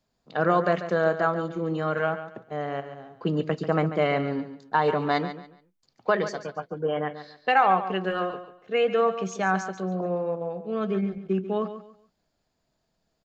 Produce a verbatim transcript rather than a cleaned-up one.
Robert Downey junior, eh, quindi praticamente um, Iron Man. Quello è stato fatto bene, però credo, credo che sia stato uno dei, dei pochi